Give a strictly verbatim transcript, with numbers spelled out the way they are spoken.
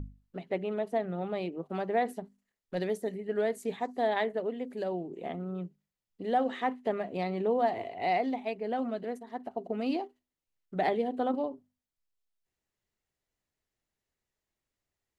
محتاجين مثلا ان هم يروحوا مدرسة. المدرسة دي دلوقتي حتى عايزة اقولك لو يعني لو حتى ما- يعني اللي هو اقل حاجة، لو مدرسة حتى حكومية بقى ليها طلبات.